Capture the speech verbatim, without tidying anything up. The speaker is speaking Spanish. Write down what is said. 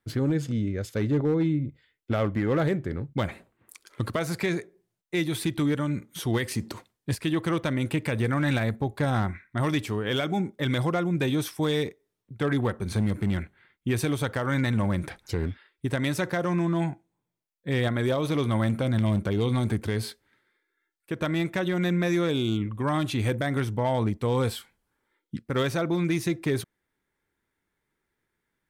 y hasta ahí llegó y la olvidó la gente, ¿no? Bueno, lo que pasa es que ellos sí tuvieron su éxito. Es que yo creo también que cayeron en la época, mejor dicho, el álbum, el mejor álbum de ellos fue Dirty Weapons, en mi opinión. Y ese lo sacaron en el noventa. Sí. Y también sacaron uno eh, a mediados de los noventa, en el noventa y dos, noventa y tres, que también cayó en el medio del grunge y Headbangers Ball y todo eso. Y, pero ese álbum dice que es